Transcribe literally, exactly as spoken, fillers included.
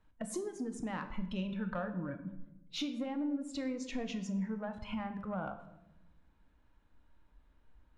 As soon as Miss Mapp had gained her garden room, she examined the mysterious treasures in her left-hand glove.